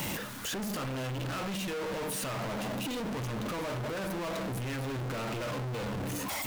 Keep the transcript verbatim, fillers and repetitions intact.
Przystanęli, aby się odsapać i uporządkować bezład uwięzłych w gardle odborów.